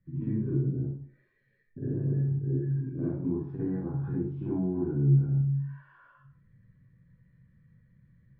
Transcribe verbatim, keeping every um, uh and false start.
du, euh, euh, l'atmosphère, la pression, le,